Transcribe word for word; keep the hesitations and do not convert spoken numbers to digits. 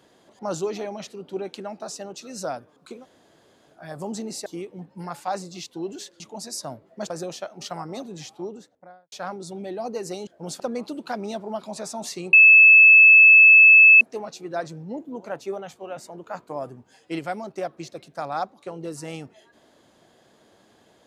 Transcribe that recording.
mas hoje é uma estrutura que não está sendo utilizada. O que, é, vamos iniciar aqui uma fase de estudos de concessão, mas fazer um chamamento de estudos para acharmos um melhor desenho. Vamos, também tudo caminha para uma concessão simples. Tem uma atividade muito lucrativa na exploração do cartódromo. Ele vai manter a pista que está lá, porque é um desenho